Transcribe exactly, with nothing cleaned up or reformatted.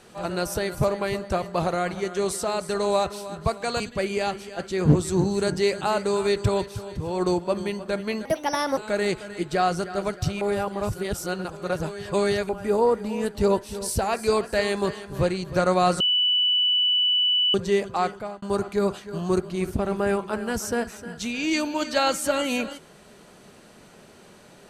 अनसई फरमाइन था बहराड़िए जो सादड़ो आ बगल पैया अचे हुजूर जे आडो वेठो थोड़ो ब मिनट मिनट कलाम करे इजाजत वठी होया मुरफिसन अब्रजा होया बियो दी थियो सागयो टाइम वरी दरवाजो मुझे आका मुरक्यो मुर्की फरमायो अनस जी मुजा साईं